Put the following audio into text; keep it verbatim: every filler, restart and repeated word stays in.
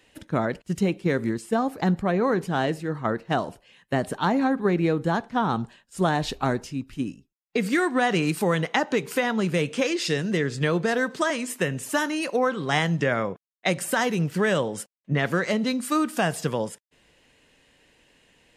card to take care of yourself and prioritize your heart health. That's iHeartRadio.com slash RTP. If you're ready for an epic family vacation, there's no better place than sunny Orlando. Exciting thrills, never-ending food festivals,